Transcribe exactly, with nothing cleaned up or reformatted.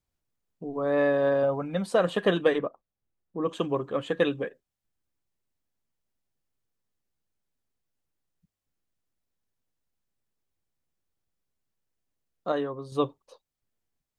و... والنمسا انا مش فاكر الباقي بقى. ولوكسمبورج انا مش فاكر الباقي. ايوه بالظبط.